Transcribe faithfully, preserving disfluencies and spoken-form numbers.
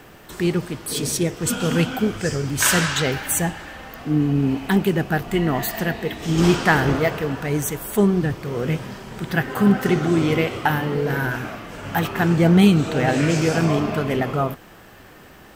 Spero che ci sia questo recupero di saggezza mh, anche da parte nostra, per cui l'Italia, che è un paese fondatore, potrà contribuire alla, al cambiamento e al miglioramento della governance.